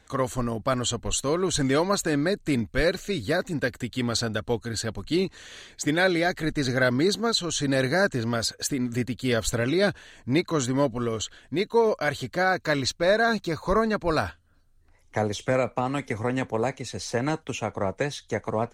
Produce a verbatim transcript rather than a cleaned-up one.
Μικρόφωνο Πάνος Αποστόλου. Συνδεόμαστε με την Πέρθη για την τακτική μας ανταπόκριση από εκεί. Στην άλλη άκρη της γραμμής μας, ο συνεργάτης μας στην Δυτική Αυστραλία, Νίκος Δημόπουλος. Νίκο, αρχικά καλησπέρα και χρόνια πολλά. Καλησπέρα Πάνο και χρόνια πολλά και σε σένα, τους ακροατές και ακροάτες